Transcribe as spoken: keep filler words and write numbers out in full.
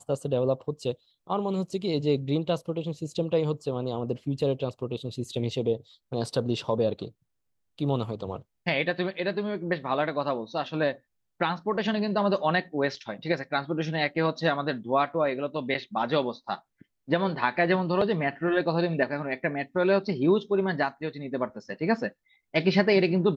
আস্তে আস্তে ডেভেলপ হচ্ছে। আমার মনে হচ্ছে কি এই যে গ্রিন ট্রান্সপোর্টেশন সিস্টেমটাই হচ্ছে মানে আমাদের ফিউচারের ট্রান্সপোর্টেশন সিস্টেম হিসেবে মানে এস্টাবলিশ হবে আর কি। কি মনে হয় তোমার? হ্যাঁ, এটা তুমি এটা তুমি বেশ ভালো একটা কথা বলছো আসলে। ট্রান্সপোর্টেশনে কিন্তু আমাদের অনেক ওয়েস্ট হয়, ঠিক আছে। ট্রান্সপোর্টেশনে একে হচ্ছে আমাদের ধোয়া টোয়া, এগুলো তো বেশ বাজে অবস্থা। যেমন ঢাকায় যেমন ধরো যে মেট্রো রেলের কথা তুমি দেখো, এখন একটা মেট্রো রেলে হচ্ছে হিউজ পরিমাণ যাত্রী হচ্ছে নিতে পারতেছে, ঠিক আছে। একই সাথে এটা কিন্তু